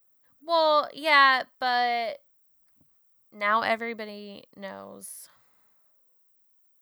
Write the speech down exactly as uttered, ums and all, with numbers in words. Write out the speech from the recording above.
Well, yeah, but now everybody knows.